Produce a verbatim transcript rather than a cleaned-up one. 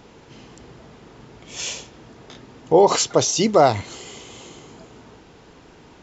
ох спасибо